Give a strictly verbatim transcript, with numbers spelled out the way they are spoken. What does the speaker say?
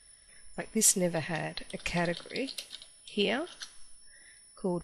Like this never had a category here called